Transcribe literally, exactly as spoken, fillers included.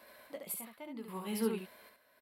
certaines de vos résolutions.